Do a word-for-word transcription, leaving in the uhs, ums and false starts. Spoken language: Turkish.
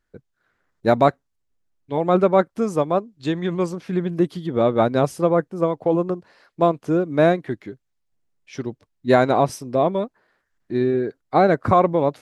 Ya bak, normalde baktığın zaman Cem Yılmaz'ın filmindeki gibi abi. Hani aslına baktığın zaman kolanın mantığı meyan kökü şurup. Yani aslında ama e, aynen karbonat